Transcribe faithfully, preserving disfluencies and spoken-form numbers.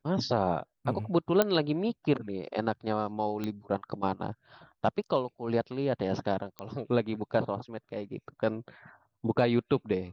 Masa? Aku Mm. kebetulan lagi mikir nih enaknya mau liburan kemana. Tapi kalau ku lihat-lihat ya sekarang, kalau lagi buka sosmed kayak gitu kan, buka YouTube deh.